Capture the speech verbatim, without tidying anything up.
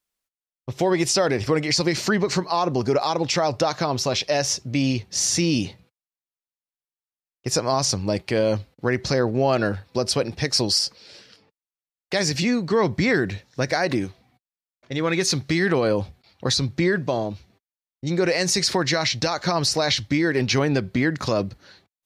Before we get started, if you want to get yourself a free book from Audible, go to audibletrial.com slash SBC. Get something awesome like uh, Ready Player One or Blood, Sweat, and Pixels. Guys, if you grow a beard like I do, and you want to get some beard oil or some beard balm, you can go to N sixty-four josh dot com slash beard and join the beard club.